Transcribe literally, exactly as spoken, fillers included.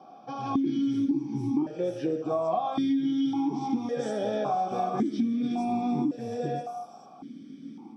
جدا